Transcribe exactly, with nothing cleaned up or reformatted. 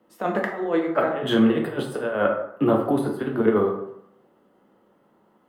Там такая логика. Опять же, мне кажется, на вкус и цвет, говорю